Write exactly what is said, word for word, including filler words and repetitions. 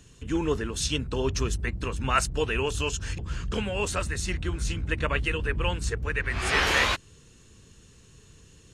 Y uno de los ciento ocho espectros más poderosos. ¿Cómo osas decir que un simple caballero de bronce puede vencerme?